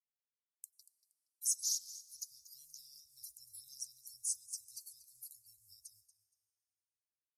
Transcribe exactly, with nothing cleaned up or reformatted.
Es geschah etwa ein Jahr, nachdem Heller seine Kanzleitätigkeit aufgegeben hatte.